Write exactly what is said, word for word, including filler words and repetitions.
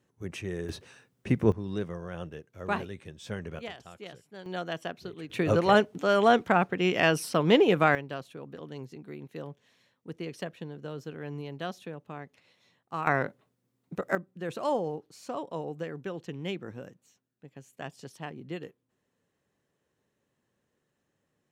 which is people who live around it are right. really concerned about yes, the toxic. Yes, yes. No, no, that's absolutely true. Okay. The Lunt, the Lunt property, as so many of our industrial buildings in Greenfield, with the exception of those that are in the industrial park, are, are there's old, so old they're built in neighborhoods because that's just how you did it